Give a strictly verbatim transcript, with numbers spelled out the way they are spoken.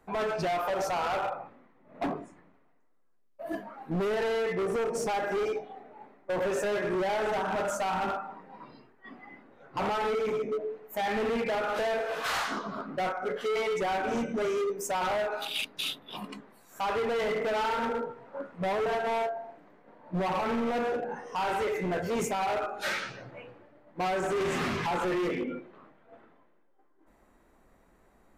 मोहम्मद जाफर साहब, मेरे बुजुर्ग साथी प्रोफेसर रियाज अहमद साहब, हमारी फैमिली डॉक्टर डॉक्टर के जावेद तय्यब साहब, काबिल एहतराम मौलाना मोहम्मद हाजिफ नदवी साहब, मुअज़्ज़िज़ हाज़िरीन,